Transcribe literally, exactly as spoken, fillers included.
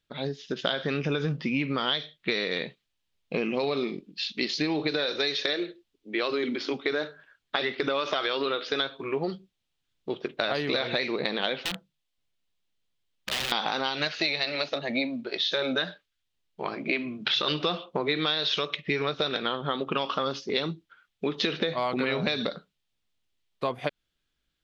بحس ساعات ان انت لازم تجيب معاك آه، اللي هو ال... بيصيروا كده زي شال، بيقعدوا يلبسوه كده، حاجة كده واسعة بيقعدوا لابسينها كلهم، وبتبقى ايوه شكلها ايوه. حلو يعني، عارفها. انا عن نفسي يعني مثلا هجيب الشال ده، وهجيب شنطة، وهجيب معايا اشراك كتير مثلا، لان انا ممكن اقعد خمس ايام، وتيشيرتات اه كده. ومايوهات بقى. طب